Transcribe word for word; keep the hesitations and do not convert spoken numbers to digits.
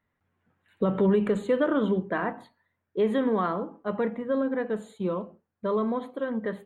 La publicació de resultats és anual a partir de l'agregació de la mostra enquestada.